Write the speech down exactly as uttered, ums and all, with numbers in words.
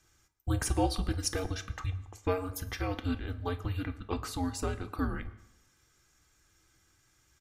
Links have also been established between violence in childhood and likelihood of uxoricide occurring.